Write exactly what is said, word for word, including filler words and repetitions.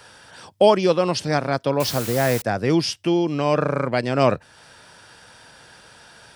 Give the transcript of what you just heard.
Orio Donostiarra Tolosaldea eta Deustu nor baino nor.